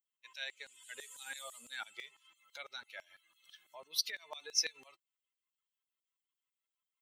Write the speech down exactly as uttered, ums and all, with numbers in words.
देता है कि हम खड़े कहाँ हैं और हमने आगे करना क्या है। और उसके हवाले से मर्द